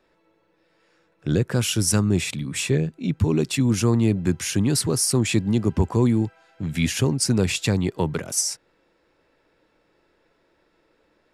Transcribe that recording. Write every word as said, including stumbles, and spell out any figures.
Lekarz zamyślił się i polecił żonie, by przyniosła z sąsiedniego pokoju wiszący na ścianie obraz.